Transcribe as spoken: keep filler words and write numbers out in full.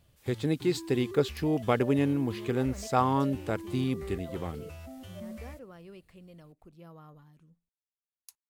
ہیٚچھنہٕ کِس طریقس چھُ بڑوٕنٮ۪ن مُشکِلن سان ترتیٖب دِنہٕ یِوان۔